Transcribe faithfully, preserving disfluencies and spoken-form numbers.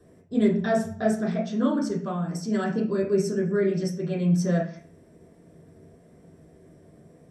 you know, as as for heteronormative bias, you know, I think we're we're sort of really just beginning to